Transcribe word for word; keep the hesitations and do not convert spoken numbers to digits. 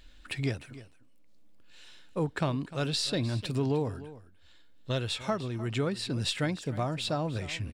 together. O come, let us sing unto the Lord. Let us heartily rejoice in the strength of our salvation.